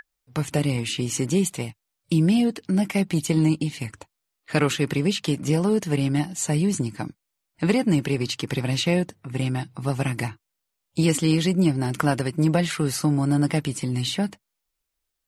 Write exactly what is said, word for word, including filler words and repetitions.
Повторяющиеся действия имеют накопительный эффект. Хорошие привычки делают время союзником. Вредные привычки превращают время во врага. Если ежедневно откладывать небольшую сумму на накопительный счет,